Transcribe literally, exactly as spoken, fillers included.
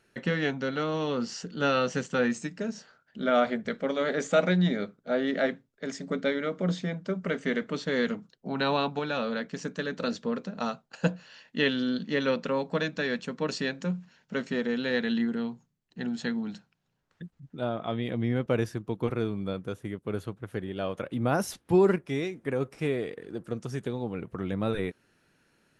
Que viendo los, las estadísticas, la gente por lo está reñido. Hay, hay, el cincuenta y uno por ciento prefiere poseer una van voladora que se teletransporta. Ah, y el, y el otro cuarenta y ocho por ciento prefiere leer el libro en un segundo. A, a mí, a mí me parece un poco redundante, así que por eso preferí la otra. Y más porque creo que de pronto sí tengo como el problema